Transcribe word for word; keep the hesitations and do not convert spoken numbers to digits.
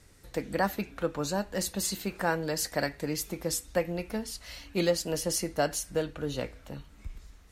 gràfic proposat especificant les característiques tècniques i les necessitats del projecte.